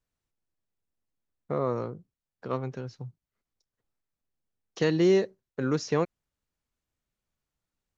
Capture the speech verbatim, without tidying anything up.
Ah, grave intéressant. Quel est l'océan?